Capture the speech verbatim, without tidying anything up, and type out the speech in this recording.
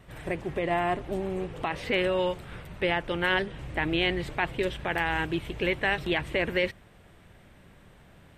Recuperar un paseo peatonal, también espacios para bicicletas y hacer de